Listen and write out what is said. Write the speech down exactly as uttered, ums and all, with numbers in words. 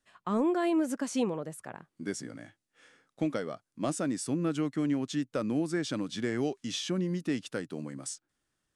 案外難しいものですから。ですよね。今回はまさにそんな状況に陥った納税者の事例を一緒に見ていきたいと思います。